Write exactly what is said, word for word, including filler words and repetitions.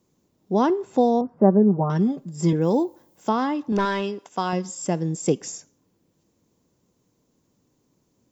one four seven one zero five nine five seven six.